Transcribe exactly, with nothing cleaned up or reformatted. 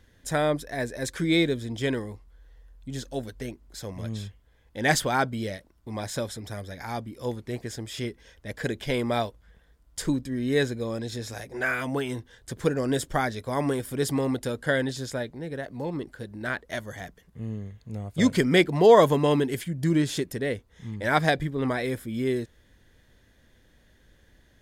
Times as as creatives in general, you just overthink so much. Mm. And that's where I be at with myself sometimes. Like, I'll be overthinking some shit that could have came out two, three years ago, and it's just like, nah, I'm waiting to put it on this project, or I'm waiting for this moment to occur, and it's just like, nigga, that moment could not ever happen. Mm, no, you can make more of a moment if you do this shit today. Mm. And I've had people in my ear for years.